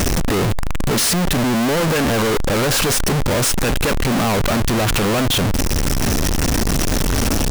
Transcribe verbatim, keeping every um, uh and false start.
day, there seemed to be more than ever a restless impulse that kept him out until after luncheon.